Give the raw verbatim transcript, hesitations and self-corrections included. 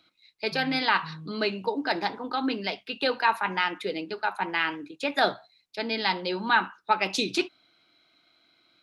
Thế cho nên là mình cũng cẩn thận, không có mình lại cái kêu ca phàn nàn, chuyển thành kêu ca phàn nàn thì chết dở. Cho nên là nếu mà hoặc là chỉ trích